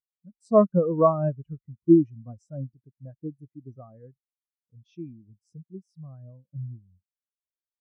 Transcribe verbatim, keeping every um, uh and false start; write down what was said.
Let Sarka arrive at her conclusion by scientific methods if he desired, and she would simply smile anew.